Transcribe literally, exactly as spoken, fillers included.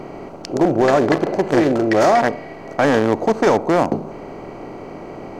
이건 뭐야? 이것도 코스에 있는 거야? 아, 아니요, 이거 코스에 없고요.